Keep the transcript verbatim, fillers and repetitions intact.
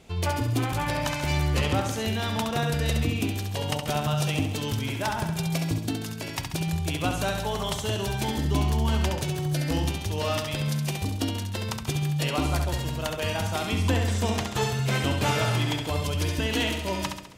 Te vas a enamorar de mí como jamás en tu vida y vas a conocer un mundo nuevo junto a mí. Te vas a acostumbrar, verás a mis besos y no podrás vivir cuando yo esté lejos.